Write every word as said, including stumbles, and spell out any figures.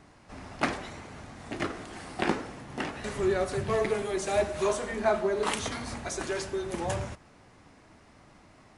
For the outside part, we're going to go inside. Those of you who have weightlifting shoes, I suggest putting them on.